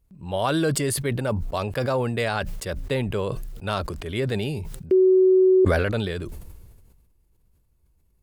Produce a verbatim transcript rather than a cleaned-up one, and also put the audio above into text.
మాల్లో చేసిపెట్టిన బంకగా ఉండే ఆ చెత్తేంటో నాకు తెలియదని వెళ్ళడం లేదు.